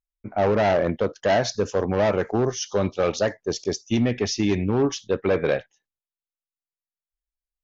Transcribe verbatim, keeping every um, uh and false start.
Haurà, en tot cas, de formular recurs contra els actes que estime que siguin nuls de ple dret.